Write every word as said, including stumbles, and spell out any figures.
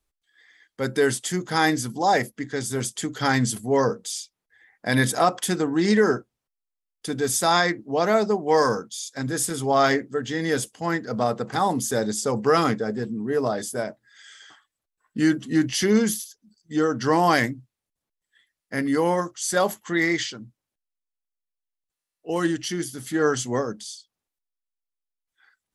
But there's two kinds of life because there's two kinds of words. And it's up to the reader to decide what are the words. And this is why Virginia's point about the palimpsest is so brilliant. I didn't realize that. You, you choose your drawing and your self-creation, or you choose the Führer's words.